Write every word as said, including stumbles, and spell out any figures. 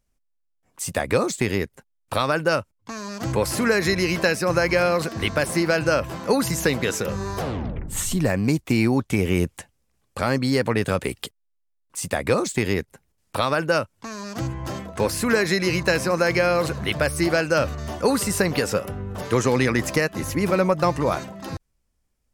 Si ta gorge t'irrite, prends Valda. Pour soulager l'irritation de la gorge, les pastilles Valda. Aussi simple que ça. Si la météo t'irrite, prends un billet pour les tropiques. Si ta gorge t'irrite, prends Valda. Pour soulager l'irritation de la gorge, les pastilles Valda. Aussi simple que ça. Toujours lire l'étiquette et suivre le mode d'emploi.